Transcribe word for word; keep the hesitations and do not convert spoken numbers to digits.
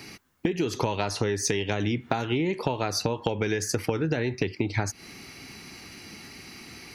به جز کاغذهای صیقلی، بقیه کاغذها قابل استفاده در این تکنیک هستند.